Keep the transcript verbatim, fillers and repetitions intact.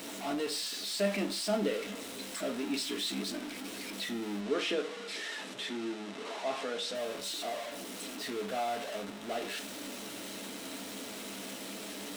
on this second Sunday of the Easter season to worship, to offer ourselves up to a God of life.